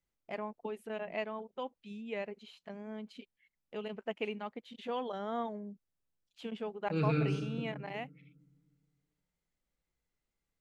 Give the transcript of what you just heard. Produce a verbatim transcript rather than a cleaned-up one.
Era uma coisa, era uma utopia, era distante. Eu lembro daquele Nokia tijolão, que tinha um jogo da Uhum. cobrinha, né?